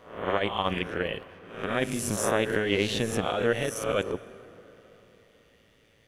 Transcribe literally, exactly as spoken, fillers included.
right on the grid. There might be some slight variations in other hits, but the